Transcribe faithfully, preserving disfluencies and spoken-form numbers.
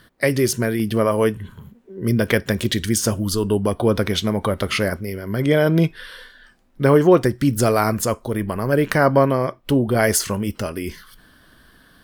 Egyrészt, mert így valahogy mind a ketten kicsit visszahúzódóbbak voltak, és nem akartak saját néven megjelenni, de hogy volt egy pizzalánc akkoriban Amerikában, a Two Guys from Italy.